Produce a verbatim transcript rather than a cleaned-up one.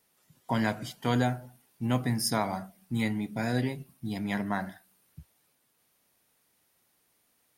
Con la pistola no pensaba ni en mi padre ni en mi hermana.